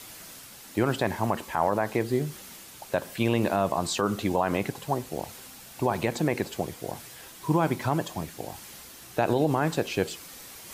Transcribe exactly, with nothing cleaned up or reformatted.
Do you understand how much power that gives you? That feeling of uncertainty, will I make it to twenty-four? Do I get to make it to twenty-four? Who do I become at twenty-four? That little mindset shift